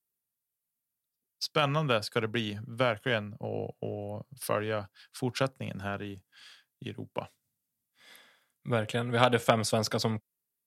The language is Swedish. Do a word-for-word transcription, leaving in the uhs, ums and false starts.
Spännande ska det bli verkligen och, och följa fortsättningen här i, i Europa. Verkligen. Vi hade fem svenskar som